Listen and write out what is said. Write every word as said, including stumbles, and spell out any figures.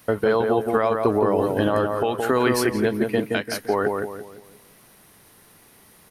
available throughout the world and are a culturally significant export.